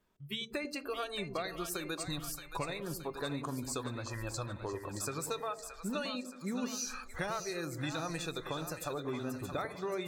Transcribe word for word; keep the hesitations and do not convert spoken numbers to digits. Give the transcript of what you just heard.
Witajcie kochani bardzo serdecznie w kolejnym spotkaniu komiksowym na ziemniaczanym polu komisarza Seba. No i już prawie zbliżamy się do końca całego eventu Dark Droid.